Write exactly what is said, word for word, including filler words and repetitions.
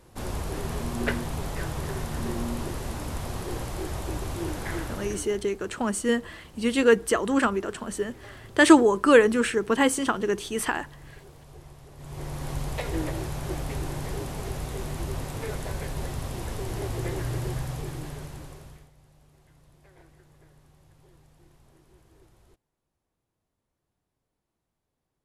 一些这个创新以及这个角度上比较创新，但是我个人就是不太欣赏这个题材。